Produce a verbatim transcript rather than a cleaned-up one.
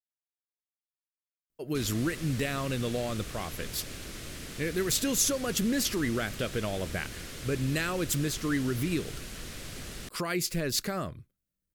what was written down in the law and the prophets. There was still so much mystery wrapped up in all of that, but now it's mystery revealed. Christ has come.